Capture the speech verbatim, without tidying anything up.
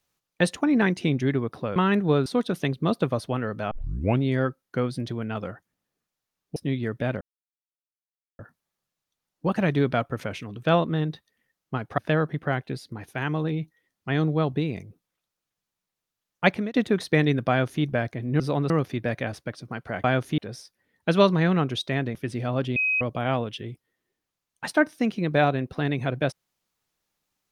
As twenty nineteen drew to a close, mind was sorts of things most of us wonder about. One year goes into another. What's new year better? What could I do about professional development, my therapy practice, my family, my own well-being? I committed to expanding the biofeedback and on the neurofeedback aspects of my practice, as well as my own understanding of physiology and neurobiology. I started thinking about and planning how to best